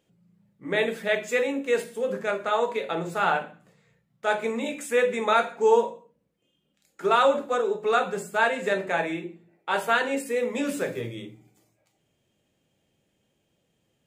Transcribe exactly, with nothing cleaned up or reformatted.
Manufacturing के शोधकर्ताओं के अनुसार तकनीक से दिमाग को क्लाउड पर उपलब्ध सारी जानकारी आसानी से मिल सकेगी।